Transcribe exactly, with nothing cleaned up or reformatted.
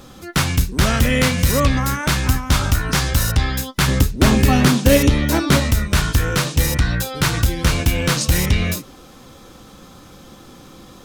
running through my eyes. One fine day I'm gonna